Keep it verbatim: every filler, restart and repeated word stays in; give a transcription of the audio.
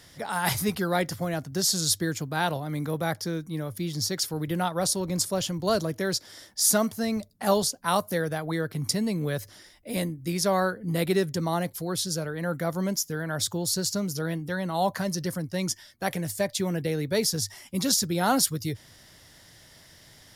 I think you're right to point out that this is a spiritual battle. I mean, go back to, you know, Ephesians six, for we do not wrestle against flesh and blood. Like there's something else out there that we are contending with. And these are negative demonic forces that are in our governments. They're in our school systems. They're in, they're in all kinds of different things that can affect you on a daily basis. And just to be honest with you,